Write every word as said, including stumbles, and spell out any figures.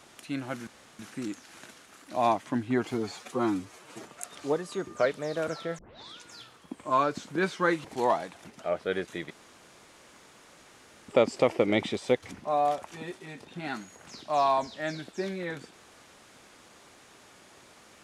fifteen hundred feet uh, from here to the spring. What is your pipe made out of here? Uh, it's this right, fluoride. Oh, so it is P V C. That stuff that makes you sick? Uh, it, it can. Um, and the thing is,